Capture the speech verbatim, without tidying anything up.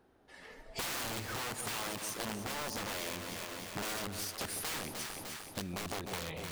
He who fights and rolls away lives to fight another day.